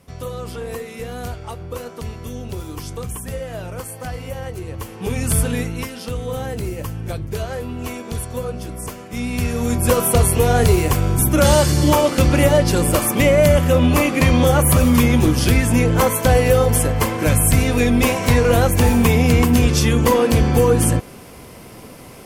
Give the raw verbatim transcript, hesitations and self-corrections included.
Тоже я об этом думаю, что все расстояния, мысли и желания когда-нибудь кончатся и уйдет сознание. Страх плохо прячется за смехом и гримасами. Мы в жизни остаемся красивыми и разными. Ничего не бойся.